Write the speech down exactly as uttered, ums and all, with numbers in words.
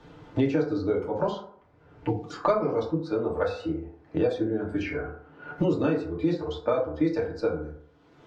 Мне часто задают вопрос, ну, как же растут цены в России? И я все время отвечаю. Ну, знаете, вот есть Росстат, вот есть официальные